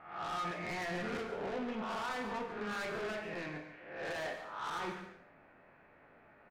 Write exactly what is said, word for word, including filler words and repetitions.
Um, and it's only my books in my collection that I